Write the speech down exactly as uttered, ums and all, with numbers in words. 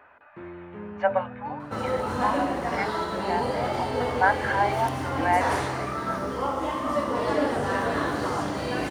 Jabalpur is one of the tenth capital of the Madhya Pradesh state.